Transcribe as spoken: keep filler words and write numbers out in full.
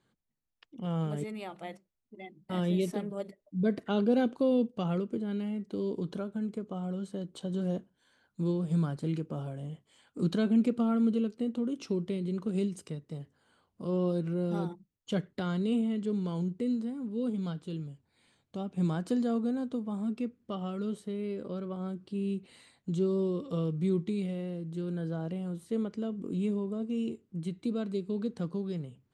हाँ मजे नहीं आ पाए थे। हाँ, ऐसे ये तो। सन बहुत। बट अगर आपको पहाड़ों पे जाना है तो उत्तराखंड के पहाड़ों से अच्छा जो है वो हिमाचल के पहाड़ हैं। उत्तराखंड के पहाड़ मुझे लगते हैं थोड़े छोटे हैं, जिनको हिल्स कहते हैं। और अ, हाँ चट्टानें हैं जो माउंटेन्स हैं वो हिमाचल में। तो आप हिमाचल जाओगे ना तो वहाँ के पहाड़ों से और वहाँ की जो ब्यूटी है, जो नज़ारे हैं, उससे मतलब ये होगा कि जितनी बार देखोगे थकोगे नहीं।